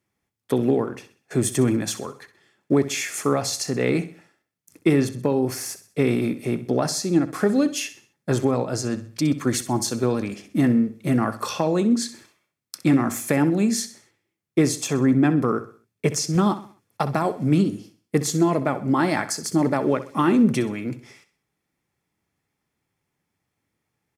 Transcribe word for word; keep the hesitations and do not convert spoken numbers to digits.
the Lord who's doing this work, which for us today is both a, a blessing and a privilege, as well as a deep responsibility in, in our callings, in our families, is to remember it's not about me. It's not about my acts. It's not about what I'm doing.